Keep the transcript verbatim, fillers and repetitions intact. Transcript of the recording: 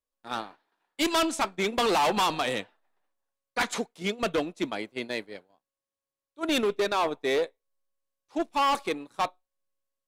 à iman sak ding bang lão mà mày cái chục kiếng mà đóng chỉ mày thế này về tôi đi nụ tên nào thế thu pha khiển khát